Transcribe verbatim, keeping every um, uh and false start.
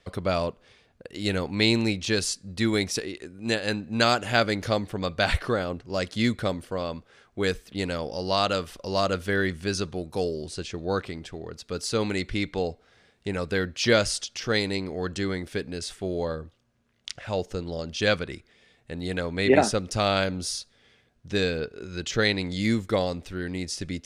talk about, you know, mainly just doing and not having come from a background like you come from with, you know, a lot of a lot of very visible goals that you're working towards. But so many people, you know, they're just training or doing fitness for health and longevity. And, you know, maybe yeah. sometimes the the training you've gone through needs to be